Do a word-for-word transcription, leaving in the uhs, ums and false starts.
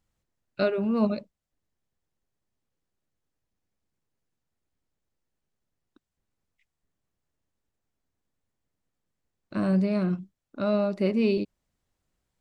Ờ đúng rồi. À thế à. Ờ thế thì